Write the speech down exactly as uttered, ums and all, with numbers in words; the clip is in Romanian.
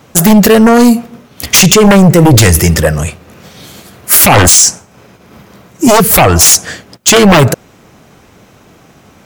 dintre noi și cei mai inteligenți dintre noi. Fals. E fals. Cei mai